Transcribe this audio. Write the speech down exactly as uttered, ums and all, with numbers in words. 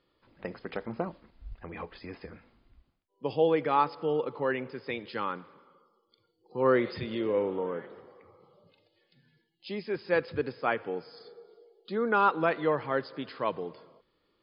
Thanks for checking us out, and we hope to see you soon. The Holy Gospel according to Saint John. Glory to you, O Lord. Jesus said to the disciples, "Do not let your hearts be troubled.